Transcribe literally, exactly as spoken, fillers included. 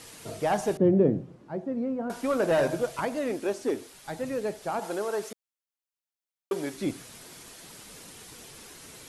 gas attendant. I said, ये यहाँ क्यों लगाया? Because I get interested. I tell you, I get charged whenever I see mirchi.